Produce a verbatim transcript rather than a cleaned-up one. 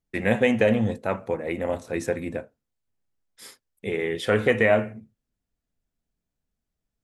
Si no es veinte años, está por ahí nomás, ahí cerquita. Eh, yo el G T A,